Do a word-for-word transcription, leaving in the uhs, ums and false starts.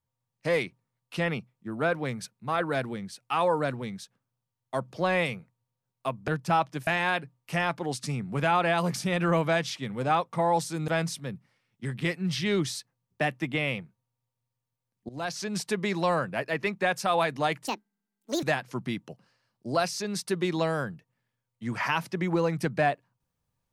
Hey, Kenny, your Red Wings, my Red Wings, our Red Wings are playing a better top defense Capitals team without Alexander Ovechkin, without Karlsson, the defenseman. You're getting juice. Bet the game. Lessons to be learned. I, I think that's how I'd like to leave that for people. Lessons to be learned. You have to be willing to bet